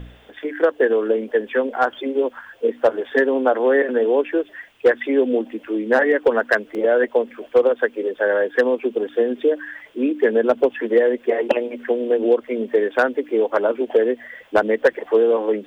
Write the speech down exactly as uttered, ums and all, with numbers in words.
cifra, pero la intención ha sido establecer una rueda de negocios que ha sido multitudinaria con la cantidad de constructoras a quienes agradecemos su presencia y tener la posibilidad de que hayan hecho un networking interesante que ojalá supere la meta que fue de los